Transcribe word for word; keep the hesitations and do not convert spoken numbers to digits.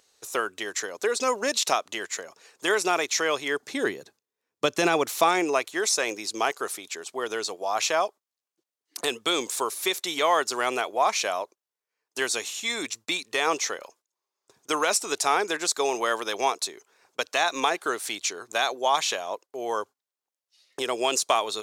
the third deer trail. There's no ridgetop deer trail. There is not a trail here, period. But then I would find, like you're saying, these micro features where there's a washout, and boom, for fifty yards around that washout, there's a huge beat down trail. The rest of the time, they're just going wherever they want to. But that micro feature, that washout, or, you know, one spot was a,